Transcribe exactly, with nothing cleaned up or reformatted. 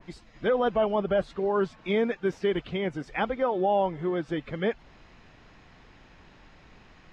They're led by one of the best scorers in the state of Kansas, Abigail Long, who is a commit